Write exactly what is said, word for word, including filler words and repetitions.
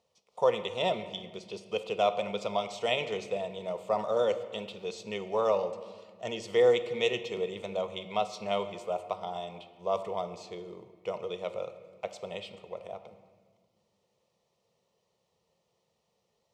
According to him, he was just lifted up and was among strangers then, you know, from earth into this new world. And he's very committed to it, even though he must know he's left behind loved ones who don't really have an explanation for what happened.